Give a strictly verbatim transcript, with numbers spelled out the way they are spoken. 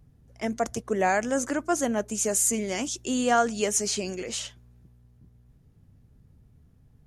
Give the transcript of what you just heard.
En particular, los grupos de noticias Sling y All Usage English.